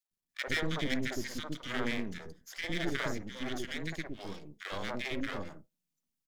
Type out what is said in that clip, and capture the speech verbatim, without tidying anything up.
Facciamo che mettersi sotto la mente, scrivere frasi più velocemente che puoi, prova e prova.